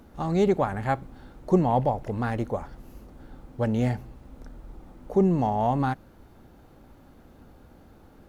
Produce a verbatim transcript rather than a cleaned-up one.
เอางี้ดีกว่านะครับคุณหมอบอกผมมาดีกว่าวันนี้คุณหมอมา